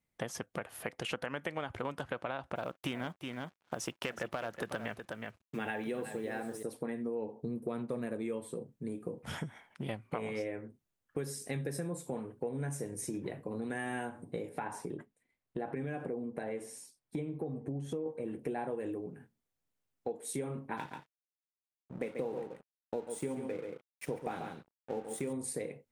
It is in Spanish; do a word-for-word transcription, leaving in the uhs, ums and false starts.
Ese perfecto. Yo también tengo unas preguntas preparadas para Tina, Tina, así que así prepárate, que prepárate también. también. Maravilloso, Maravilloso, ya me estás poniendo un cuanto nervioso, Nico. Bien, vamos. Eh, pues empecemos con, con una sencilla, con una eh, fácil. La primera pregunta es, ¿quién compuso El Claro de Luna? Opción A, Beethoven. Opción B, Chopin. Opción C,